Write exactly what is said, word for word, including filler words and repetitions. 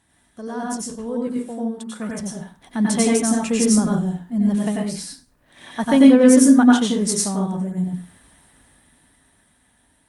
The lad's a poor deformed critter, and takes after his mother in the face. I think there isn't much of his father in him.